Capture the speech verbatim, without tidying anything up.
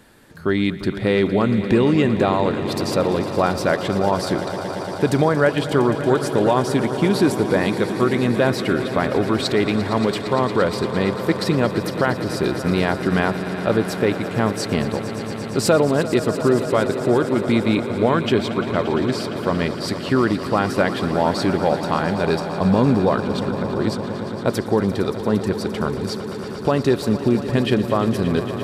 agreed to pay one billion dollars to settle a class action lawsuit. The Des Moines Register reports the lawsuit accuses the bank of hurting investors by overstating how much progress it made fixing up its practices in the aftermath of its fake account scandal. The settlement, if approved by the court, would be the largest recoveries from a security class action lawsuit of all time, that is, among the largest recoveries. That's according to the plaintiff's attorneys. Plaintiffs include pension funds and